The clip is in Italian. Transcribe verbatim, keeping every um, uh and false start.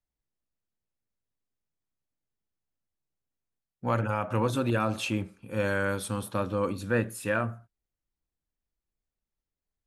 Guarda, a proposito di Alci, eh, sono stato in Svezia.